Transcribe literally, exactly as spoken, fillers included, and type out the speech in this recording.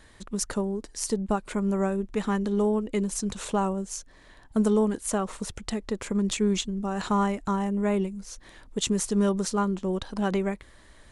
It was cold, stood back from the road behind a lawn innocent of flowers, and the lawn itself was protected from intrusion by high iron railings which Mister Milburgh's landlord had had erected.